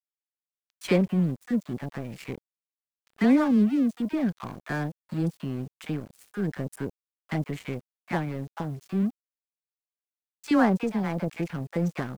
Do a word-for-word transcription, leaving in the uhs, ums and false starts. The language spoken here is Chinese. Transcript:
全凭你自己的本事。能让你运气变好的，也许只有四个字，那就是让人放心。今晚接下来的职场分享